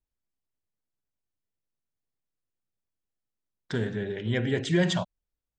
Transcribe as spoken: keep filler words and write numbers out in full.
对对对，也比较机缘巧。